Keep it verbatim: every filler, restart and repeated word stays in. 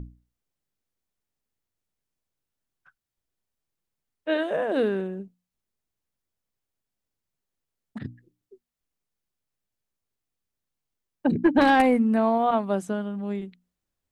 Uh. Ay, no, ambas son muy